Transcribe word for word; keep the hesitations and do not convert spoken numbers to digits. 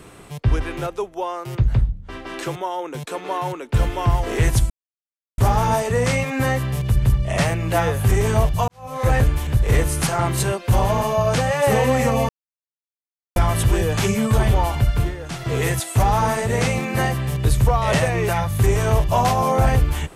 with another one. Come on, come on, come on. It's Friday night and yeah. I feel alright. It's time to party. Throw your bounce with yeah. me right. Yeah. It's Friday night. It's Friday and I feel alright.